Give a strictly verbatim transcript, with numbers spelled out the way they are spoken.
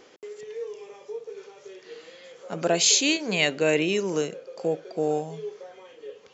обращение гориллы коко